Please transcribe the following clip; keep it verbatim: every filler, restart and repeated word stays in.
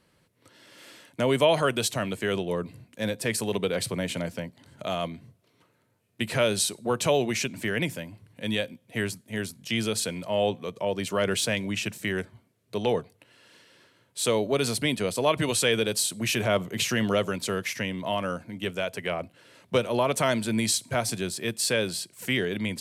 Now, we've all heard this term, the fear of the Lord, and it takes a little bit of explanation, I think, um, because we're told we shouldn't fear anything, and yet here's here's Jesus and all, all these writers saying we should fear the Lord. So what does this mean to us? A lot of people say that it's we should have extreme reverence or extreme honor and give that to God. But a lot of times in these passages, it says fear. It means